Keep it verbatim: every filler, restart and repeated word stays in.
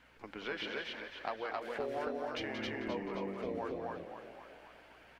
From position, I went four, two, two, four,